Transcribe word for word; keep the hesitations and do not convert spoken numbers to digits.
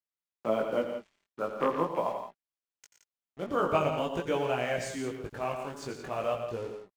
Uh, that, that's our football. Remember about a month ago when I asked you if the conference had caught up to